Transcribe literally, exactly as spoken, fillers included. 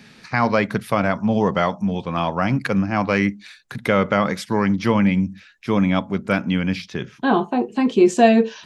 how they could find out more about More Than Our Rank and how they could go about exploring joining joining up with that new initiative. Oh, thank, thank you. So